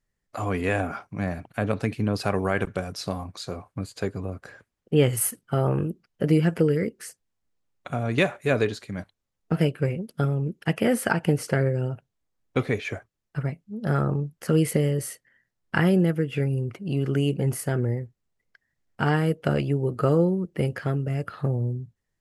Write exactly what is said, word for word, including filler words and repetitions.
Oh yeah, man. I don't think he knows how to write a bad song, so let's take a look. Yes. Um, do you have the lyrics? Uh yeah, yeah, they just came in. Okay, great. Um, I guess I can start it off. Okay, sure. All right. Um, so he says, I never dreamed you'd leave in summer. I thought you would go, then come back home.